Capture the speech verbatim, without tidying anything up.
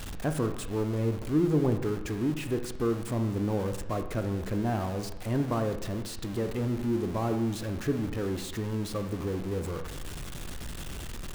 Efforts were made through the winter to reach Vicksburg from the north by cutting canals and by attempts to get in through the bayous and tributary streams of the Great River.